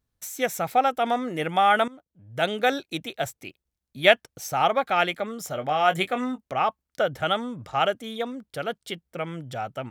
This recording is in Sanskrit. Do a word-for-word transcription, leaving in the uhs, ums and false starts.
अस्य सफलतमं निर्माणं दङ्गल् इति अस्ति, यत् सार्वकालिकं सर्वाधिकं प्राप्तधनं भारतीयं चलच्चित्रं जातम्।